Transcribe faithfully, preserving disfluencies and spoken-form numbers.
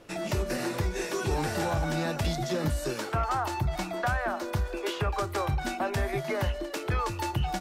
Comptoir Miadi James.